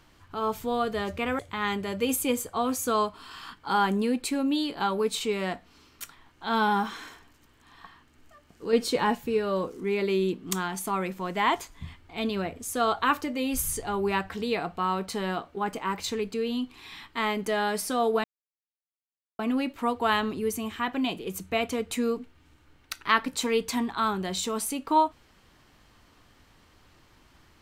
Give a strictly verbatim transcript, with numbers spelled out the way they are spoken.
uh, for the gallery, and uh, this is also uh, new to me, uh, which uh, uh, which I feel really uh, sorry for that. Anyway, so after this, uh, we are clear about uh, what actually doing, and uh, so when when we program using Hibernate, it's better to actually turn on the short cycle.